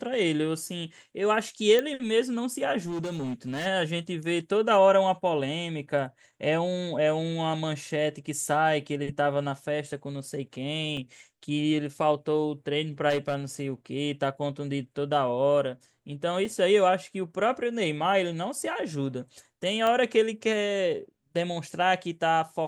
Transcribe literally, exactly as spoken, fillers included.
contra ele. Eu, assim, eu acho que ele mesmo não se ajuda muito, né? A gente vê toda hora uma polêmica, é, um, é uma manchete que sai, que ele estava na festa com não sei quem, que ele faltou o treino para ir para não sei o que, tá contundido toda hora. Então isso aí eu acho que o próprio Neymar, ele não se ajuda. Tem hora que ele quer demonstrar que tá